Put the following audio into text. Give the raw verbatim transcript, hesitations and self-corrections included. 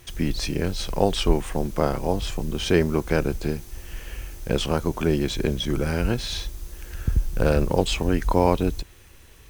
species, also from Paros, from the same locality as Rhacocleius insularis, and also recorded